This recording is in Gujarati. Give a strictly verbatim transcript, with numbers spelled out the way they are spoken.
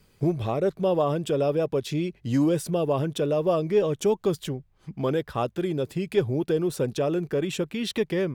હું ભારતમાં વાહન ચલાવ્યા પછી યુ.એસ.માં વાહન ચલાવવા અંગે અચોક્કસ છું. મને ખાતરી નથી કે હું તેનું સંચાલન કરી શકીશ કે કેમ.